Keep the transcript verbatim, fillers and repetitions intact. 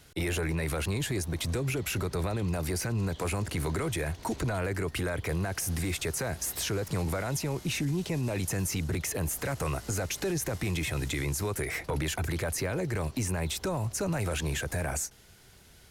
Jeżeli najważniejsze jest być dobrze przygotowanym na wiosenne porządki w ogrodzie, kup na Allegro pilarkę Nax dwieście C z trzyletnią gwarancją i silnikiem na licencji Briggs and Stratton za czterysta pięćdziesiąt dziewięć złotych. Pobierz aplikację Allegro i znajdź to, co najważniejsze teraz.